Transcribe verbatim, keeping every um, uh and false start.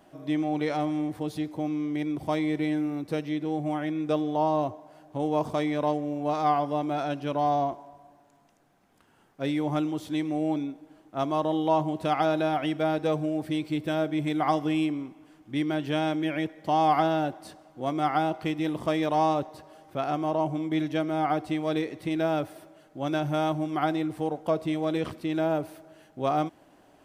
قدموا لأنفسكم من خير تجدوه عند الله هو خيرا وأعظم أجرا. أيها المسلمون، أمر الله تعالى عباده في كتابه العظيم بمجامع الطاعات ومعاقد الخيرات، فأمرهم بالجماعة والائتلاف ونهاهم عن الفرقة والاختلاف. وأم